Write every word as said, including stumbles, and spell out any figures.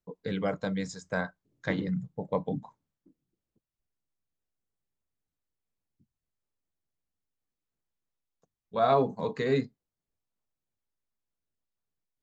el V A R también se está cayendo poco a poco. Wow, ok.